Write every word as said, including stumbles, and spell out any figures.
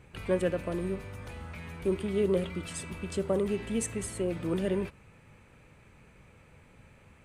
कितना ज़्यादा पानी हो, क्योंकि ये नहर पीछे पीछे पानी देती है। इसके से दो नहरें